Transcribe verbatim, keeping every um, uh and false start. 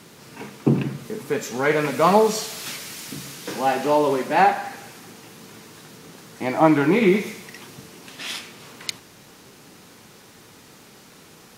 It fits right in the gunnels, slides all the way back, and underneath